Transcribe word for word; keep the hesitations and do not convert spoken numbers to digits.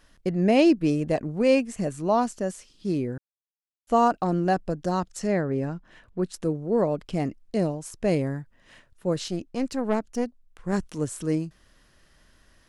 It may be that Wiggs has lost us here, thought on Lepidoptera, which the world can ill spare, for she interrupted breathlessly,